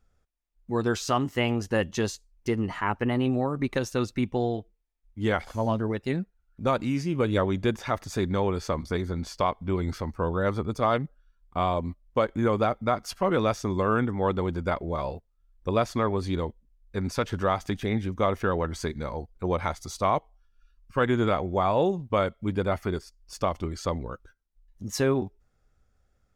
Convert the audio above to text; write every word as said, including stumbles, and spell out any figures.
Were there some things that just didn't happen anymore because those people yeah. no longer with you? Not easy, but yeah, we did have to say no to some things and stop doing some programs at the time. Um, but, you know, that that's probably a lesson learned more than we did that well. The lesson learned was, you know, in such a drastic change, you've got to figure out what to say no and what has to stop. We probably did that well, but we did have to stop doing some work. And so